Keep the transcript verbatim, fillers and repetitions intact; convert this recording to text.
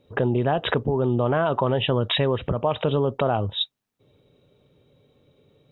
candidats que puguen donar a conèixer les seves propostes electorals.